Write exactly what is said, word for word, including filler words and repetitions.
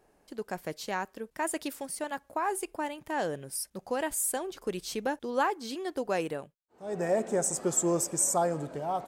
do Café Teatro, casa que funciona há quase quarenta anos, no coração de Curitiba, do ladinho do Guairão. A ideia é que essas pessoas que saiam do teatro